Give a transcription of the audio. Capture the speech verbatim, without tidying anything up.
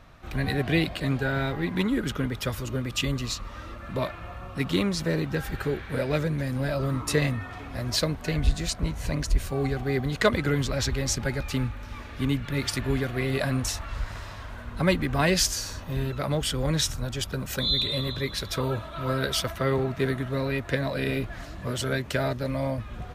into the break, and uh, we, we knew it was going to be tough. There was going to be changes, but the game's very difficult with eleven men, let alone ten, and sometimes you just need things to fall your way. When you come to grounds like this against the bigger team, you need breaks to go your way, and I might be biased, uh, but I'm also honest, and I just didn't think we get any breaks at all, whether it's a foul, David Goodwillie, penalty, whether it's a red card or not.